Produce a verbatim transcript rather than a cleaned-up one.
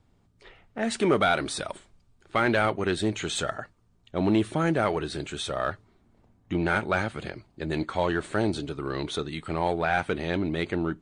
Ask him about himself. Find out what his interests are. And when you find out what his interests are, do not laugh at him, and then call your friends into the room so that you can all laugh at him and make him re-